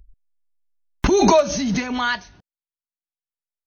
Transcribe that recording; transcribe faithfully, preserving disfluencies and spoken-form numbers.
Who goes see them mad?